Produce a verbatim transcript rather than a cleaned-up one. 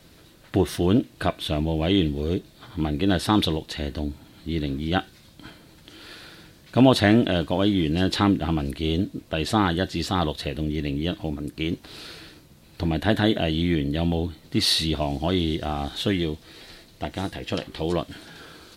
撥款及常務委員會文件係三十六斜洞二零二一。咁我請誒、呃、各位議員咧參閱下文件第三十一至三十六斜洞二零二一號文件，同埋睇睇誒議員有冇啲事項可以啊、呃、需要大家提出嚟討論。